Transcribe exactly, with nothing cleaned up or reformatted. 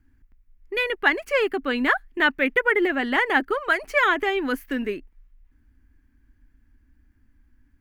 నేను పని చేయకపోయినా నా పెట్టుబడుల వల్ల నాకు మంచి ఆదాయం వస్తుంది.